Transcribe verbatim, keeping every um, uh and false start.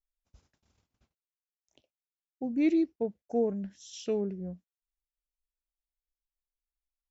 убери попкорн с солью